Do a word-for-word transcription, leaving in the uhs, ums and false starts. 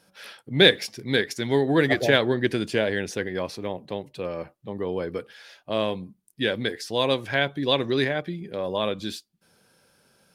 Mixed, mixed, and we're we're gonna get okay. chat. We're gonna get to the chat here in a second, y'all. So don't don't uh, don't go away. But um, yeah, mixed. A lot of happy, a lot of really happy, uh, a lot of just